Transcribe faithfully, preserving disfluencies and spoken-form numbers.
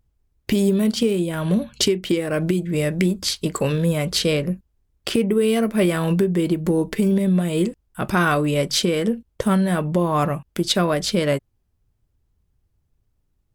Pii ma tye i yamo tye pyerabic wi abic i kom mia acel ki dwiro pa yamo bedo i bor piny me mail apar wi acel tonne aboro pi cawa acel